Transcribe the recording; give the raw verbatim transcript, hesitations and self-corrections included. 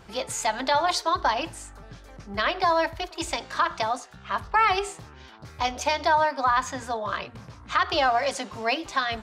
We get seven dollar small bites, nine dollars and fifty cents cocktails, half price, and ten dollar glasses of wine. Happy hour is a great time